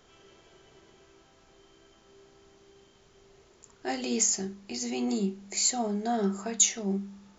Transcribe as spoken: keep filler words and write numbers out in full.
алиса извини все на хочу